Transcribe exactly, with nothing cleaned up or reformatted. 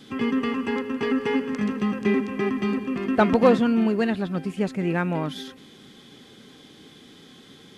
Tampoco son muy buenas las noticias que digamos